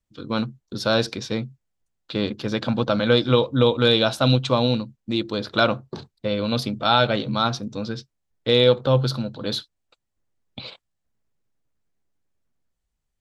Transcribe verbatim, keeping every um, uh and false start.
Pues bueno, tú sabes que sé que, que ese campo también lo, lo, lo, lo desgasta mucho a uno. Y pues claro, eh, uno sin paga y demás, entonces he optado pues como por eso.